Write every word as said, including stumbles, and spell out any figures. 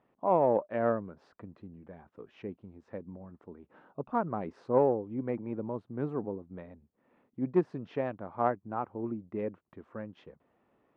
"Oh, Aramis," continued Athos, shaking his head mournfully, "upon my soul, you make me the most miserable of men. You disenchant a heart not wholly dead to friendship."